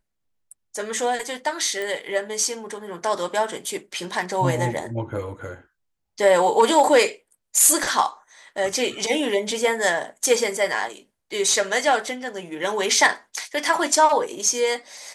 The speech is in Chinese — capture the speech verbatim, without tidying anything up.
怎么说呢？就是当时人们心目中那种道德标准去评判周围的哦人。，OK OK，对，我我就会思考，呃，这人与人之间的界限在哪里？对，什么叫真正的与人为善？就是他会教我一些